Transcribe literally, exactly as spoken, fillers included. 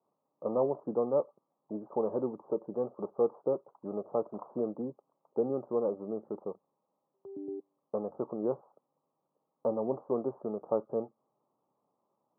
And now once you've done that, you just want to head over to steps again. For the third step, you want to type in C M D, then you want to run it as administrator. And then click on yes. And then once you're on this, you want to type in